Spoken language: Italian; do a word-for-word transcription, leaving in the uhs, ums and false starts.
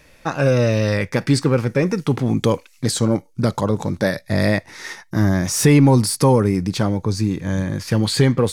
Ah, eh, capisco perfettamente il tuo punto e sono d'accordo con te. È eh, same old story, diciamo così. Eh, siamo sempre